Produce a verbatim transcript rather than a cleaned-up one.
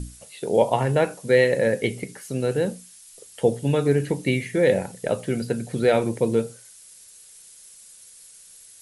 İşte o ahlak ve, eee, etik kısımları topluma göre çok değişiyor ya. Ya, atıyorum mesela bir Kuzey Avrupalı